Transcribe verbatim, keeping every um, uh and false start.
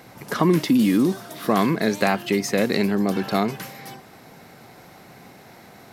coming to you from, as Daft J said in her mother tongue,